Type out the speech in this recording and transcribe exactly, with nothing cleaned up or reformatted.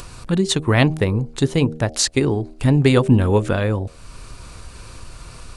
But it's a grand thing to think that skill can be of no avail.